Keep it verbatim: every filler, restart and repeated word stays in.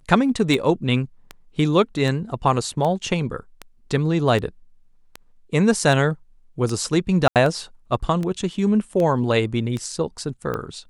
Coming to the opening, he looked in upon a small chamber, dimly lighted. In the center was a sleeping dais, upon which a human form lay beneath silks and furs.